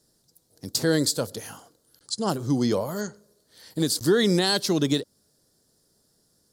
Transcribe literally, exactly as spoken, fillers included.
and tearing stuff down. It's not who we are. And it's very natural to get